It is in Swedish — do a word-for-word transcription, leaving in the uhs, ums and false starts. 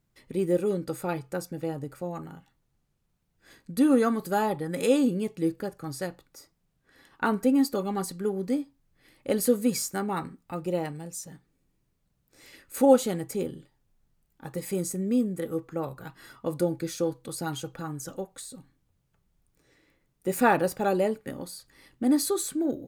rider runt och fightas med väderkvarnar. Du och jag mot världen är inget lyckat koncept. Antingen stångar man sig blodig eller så vissnar man av grämelse. Få känner till att det finns en mindre upplaga av Don Quixote och Sancho Panza också. Det färdas parallellt med oss, men är så små